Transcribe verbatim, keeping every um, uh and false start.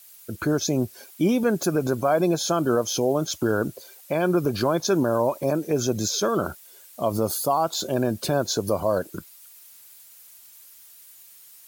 and piercing even to the dividing asunder of soul and spirit, and of the joints and marrow, and is a discerner of the thoughts and intents of the heart.